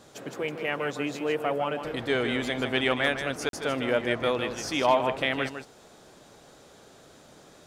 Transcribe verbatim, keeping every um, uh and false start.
between cameras easily if I wanted to? You do. Using the video management system, you have the ability to see all the cameras.